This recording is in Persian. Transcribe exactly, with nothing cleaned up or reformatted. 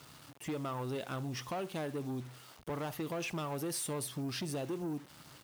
توی مغازه عموش کار کرده بود، با رفیقاش مغازه سازفروشی زده بود